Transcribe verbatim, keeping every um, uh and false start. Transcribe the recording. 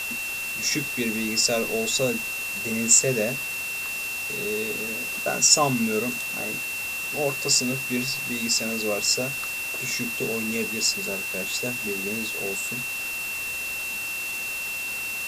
düşük bir bilgisayar olsa denilse de e, ben sanmıyorum. Yani orta sınıf bir bilgisayarınız varsa düşükte oynayabilirsiniz arkadaşlar. Bilginiz olsun.